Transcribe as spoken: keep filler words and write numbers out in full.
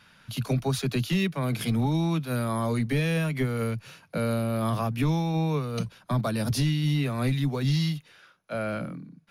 qui composent cette équipe, un Greenwood, un Højbjerg, euh, un Rabiot, euh, un Balerdi, un Eli Wahi. Euh,